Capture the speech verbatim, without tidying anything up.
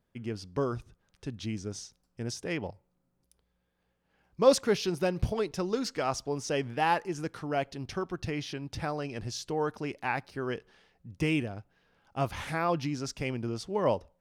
gives birth to Jesus in a stable. Most Christians then point to Luke's gospel and say that is the correct interpretation, telling, and historically accurate data of how Jesus came into this world.